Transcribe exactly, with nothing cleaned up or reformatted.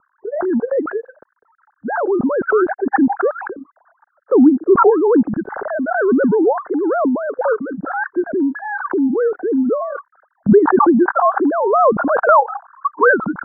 A week before going to Japan, I remember walking around my apartment practicing, practicing, practicing, basically just talking out loud to myself.